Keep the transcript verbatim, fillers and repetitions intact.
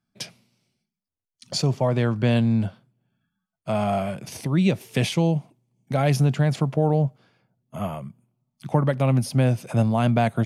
So far, there have been uh, three official guys in the transfer portal. Um, quarterback Donovan Smith, and then linebacker